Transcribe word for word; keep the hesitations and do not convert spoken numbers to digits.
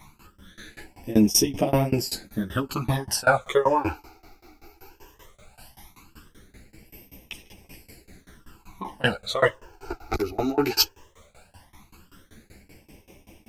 in Sea Ponds in Hilton Head, South Carolina. Oh, wait a minute, sorry. There's one more guest.